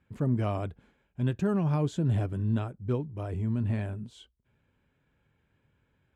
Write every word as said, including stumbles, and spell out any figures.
from God, an eternal house in heaven not built by human hands.